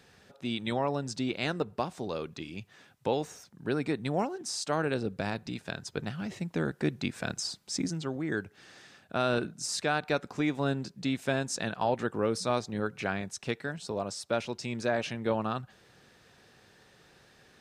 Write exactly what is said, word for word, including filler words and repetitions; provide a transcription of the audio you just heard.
The New Orleans D and the Buffalo D, both really good. New Orleans started as a bad defense, but now I think they're a good defense. Seasons are weird. Uh, Scott got the Cleveland defense and Aldrick Rosas, New York Giants kicker. So a lot of special teams action going on.